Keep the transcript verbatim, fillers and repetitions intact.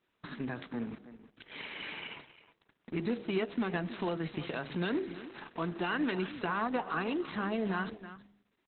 lassen. Ihr dürft sie jetzt mal ganz vorsichtig öffnen und dann, wenn ich sage, ein Teil nach